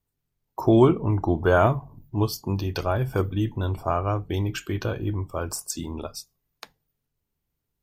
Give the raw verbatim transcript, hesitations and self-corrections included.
Cole und Goubert mussten die drei verbliebenen Fahrer wenig später ebenfalls ziehen lassen.